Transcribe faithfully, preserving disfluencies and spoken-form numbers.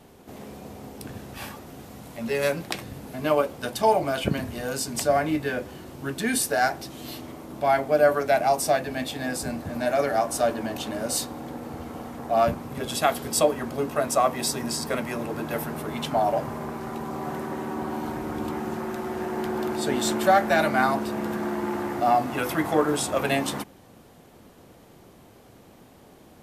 And then I know what the total measurement is, and so I need to reduce that by whatever that outside dimension is and, and that other outside dimension is. Uh, you'll just have to consult your blueprints. Obviously, this is going to be a little bit different for each model. So you subtract that amount, um, you know, three quarters of an inch.